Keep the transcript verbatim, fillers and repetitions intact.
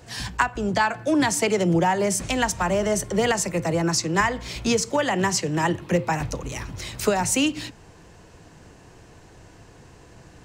a pintar una serie de murales en las paredes de la Secretaría Nacional y Escuela Nacional Preparatoria. Fue así